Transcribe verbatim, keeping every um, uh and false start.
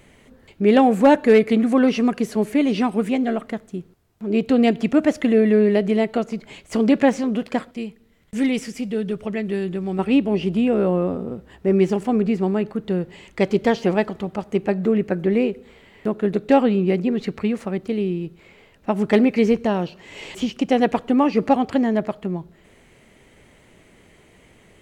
Mais là, on voit qu'avec les nouveaux logements qui sont faits, les gens reviennent dans leur quartier. On est étonné un petit peu parce que le, le, la délinquance, ils sont déplacés dans d'autres quartiers. Vu les soucis de, de problèmes de, de mon mari, bon, j'ai dit, euh, même mes enfants me disent, maman, écoute, euh, quatre étages, c'est vrai, quand on porte les packs d'eau, les packs de lait. Donc le docteur, il a dit, monsieur Priou, il faut arrêter les... Enfin, vous calmer avec les étages. Si je quitte un appartement, je ne veux pas rentrer dans un appartement.